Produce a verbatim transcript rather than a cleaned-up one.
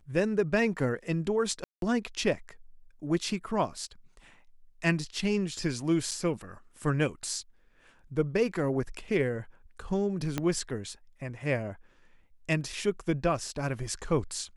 Then the banker endorsed a blank check, which he crossed, and changed his loose silver for notes. The baker with care combed his whiskers and hair, and shook the dust out of his coats.